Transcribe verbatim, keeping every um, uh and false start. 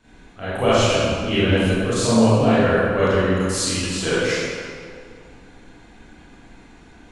I question, even if it were somewhat lighter, whether you could see Stitch.